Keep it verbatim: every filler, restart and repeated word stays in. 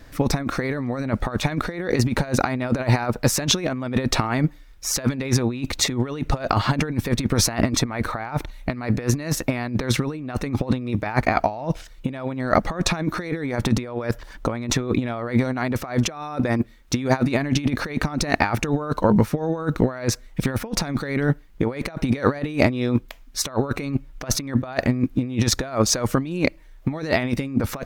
full-time creator more than a part-time creator is because I know that I have essentially unlimited time, seven days a week, to really put one hundred fifty percent into my craft and my business. And there's really nothing holding me back at all. You know, when you're a part-time creator, you have to deal with going into, you know, a regular nine to five job. And do you have the energy to create content after work or before work? Whereas if you're a full-time creator, you wake up, you get ready, and you start working, busting your butt, and, and you just go. So for me, more than anything, the flexibility